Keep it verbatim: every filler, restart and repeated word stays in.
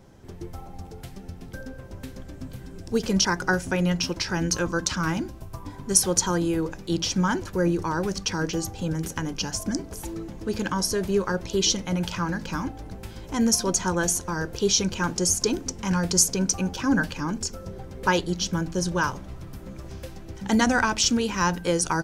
We can track our financial trends over time. This will tell you each month where you are with charges, payments, and adjustments. We can also view our patient and encounter count, and this will tell us our patient count distinct and our distinct encounter count by each month as well. Another option we have is our